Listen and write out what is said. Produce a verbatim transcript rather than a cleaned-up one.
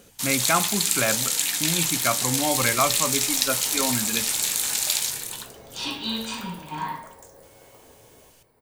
Nei campus club significa promuovere l'alfabetizzazione delle